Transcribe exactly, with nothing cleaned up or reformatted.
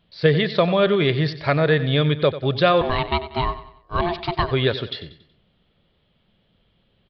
ସେହି ସମୟରୁ ଏହି ସ୍ଥାନରେ ନିୟମିତ ପୂଜା ଓ ନୈବେଦ୍ୟ ଅନୁଷ୍ଠିତ ହୋଇ ଆସୁଛି।